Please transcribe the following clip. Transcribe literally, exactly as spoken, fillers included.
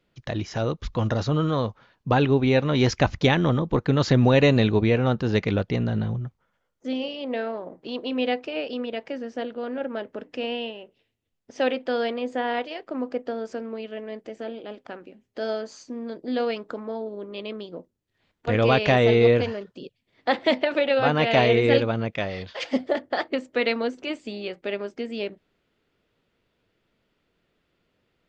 digitalizado, pues con razón uno va al gobierno y es kafkiano, ¿no? Porque uno se muere en el gobierno antes de que lo atiendan a uno. Sí, no. Y, y mira que, y mira que eso es algo normal porque, sobre todo en esa área, como que todos son muy renuentes al, al cambio. Todos no- lo ven como un enemigo, Pero va a porque es algo caer, que no entienden. Pero va a van a caer, es caer, algo. van a caer. Esperemos que sí, esperemos que sí.